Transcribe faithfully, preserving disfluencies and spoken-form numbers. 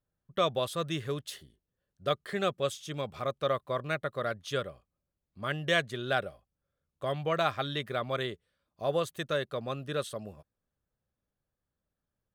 ଉଟ ବସଦୀ ହେଉଛି ଦକ୍ଷିଣ-ପଶ୍ଚିମ ଭାରତର କର୍ଣ୍ଣାଟକ ରାଜ୍ୟର ମାଣ୍ଡ୍ୟା ଜିଲ୍ଲାର କମ୍ବଡାହାଲ୍ଲି ଗ୍ରାମରେ ଅବସ୍ଥିତ ଏକ ମନ୍ଦିର ସମୂହ ।